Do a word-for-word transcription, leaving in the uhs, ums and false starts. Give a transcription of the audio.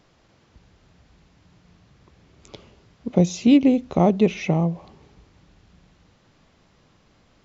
василий к держава